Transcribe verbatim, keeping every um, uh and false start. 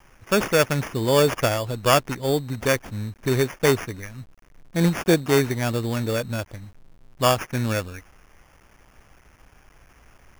The first reference to Laura's tile had brought the old dejection to his face again, and he stood gazing out of the window at nothing, lost in reverie.